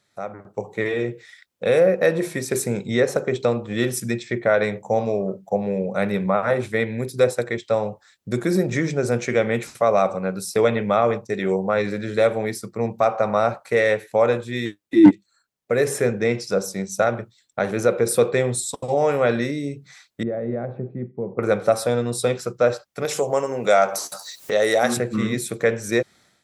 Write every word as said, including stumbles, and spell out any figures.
sabe? Porque é, é difícil, assim, e essa questão de eles se identificarem como, como animais vem muito dessa questão do que os indígenas antigamente falavam, né? Do seu animal interior, mas eles levam isso para um patamar que é fora de precedentes, assim, sabe? Às vezes a pessoa tem um sonho ali e aí acha que, pô, por exemplo, tá sonhando num sonho que você está transformando num gato, e aí acha que Uhum. isso quer dizer